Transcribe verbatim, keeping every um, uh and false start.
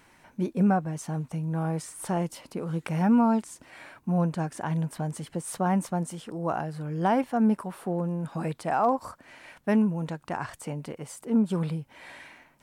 Wie immer bei Something Neues Zeit die Ulrike Helmholtz, montags einundzwanzig bis zweiundzwanzig Uhr, also live am Mikrofon, heute auch, wenn Montag der achtzehnte ist im Juli.